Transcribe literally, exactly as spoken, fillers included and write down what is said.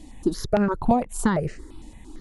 The spa are quite safe.